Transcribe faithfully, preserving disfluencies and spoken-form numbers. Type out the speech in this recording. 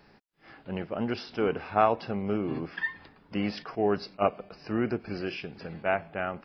and you've understood how to move these chords up through the positions and back down